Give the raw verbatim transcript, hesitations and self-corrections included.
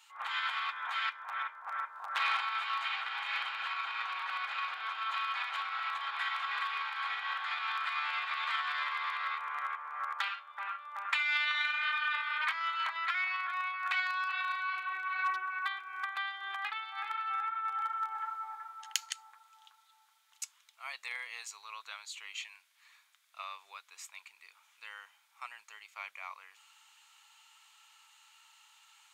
Alright, there is a little demonstration of what this thing can do. They're one hundred thirty-five dollars.